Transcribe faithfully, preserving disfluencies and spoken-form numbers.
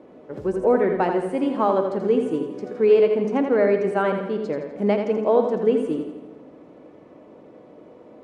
was ordered by the City Hall of Tbilisi to create a contemporary design feature connecting Old Tbilisi